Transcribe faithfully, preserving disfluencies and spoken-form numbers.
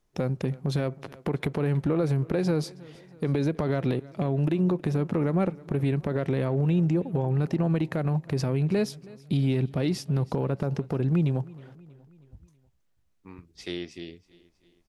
Bastante. O sea, porque por ejemplo las empresas, en vez de pagarle a un gringo que sabe programar, prefieren pagarle a un indio o a un latinoamericano que sabe inglés y el país no cobra tanto por el mínimo. Mm, sí, sí.